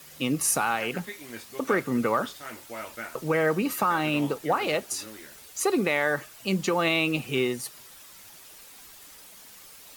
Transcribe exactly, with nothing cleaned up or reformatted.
inside the break room door, where we find Wyatt sitting there enjoying his